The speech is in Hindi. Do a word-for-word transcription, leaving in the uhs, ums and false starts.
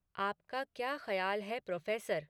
आपका क्या ख़याल है प्रोफ़ेसर?